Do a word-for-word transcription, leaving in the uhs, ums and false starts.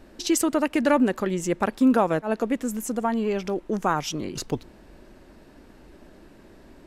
Są to takie drobne kolizje parkingowe, ale kobiety zdecydowanie jeżdżą uważniej.